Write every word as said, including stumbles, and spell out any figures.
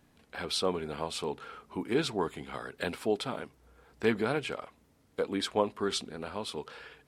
have somebody in the household who is working hard and full-time. They've got a job, at least one person in the household.